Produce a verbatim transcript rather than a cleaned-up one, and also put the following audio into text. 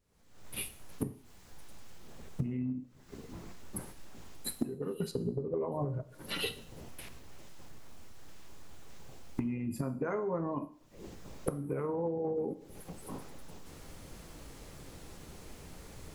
Mm, yo creo que sí, yo creo que lo vamos a dejar. Y Santiago, bueno, Santiago